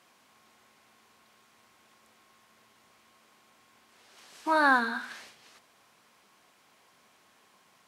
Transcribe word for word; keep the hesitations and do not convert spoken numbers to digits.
와.